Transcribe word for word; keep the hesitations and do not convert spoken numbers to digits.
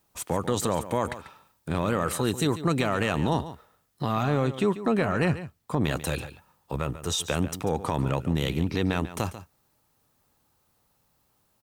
Straffbart og straffbart. Vi har i hvert fall ikke gjort noe gærlig ennå. Nei, vi har ikke gjort noe gærlig, kom jeg til, og ventet spent på hva kameraten egentlig mente.